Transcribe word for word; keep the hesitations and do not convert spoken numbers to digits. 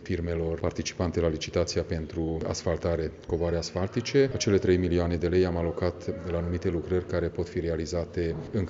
firmelor participante la licitația pentru asfaltare, covoare asfaltice. Acele trei milioane de lei am alocat la anumite lucrări care pot fi realizate în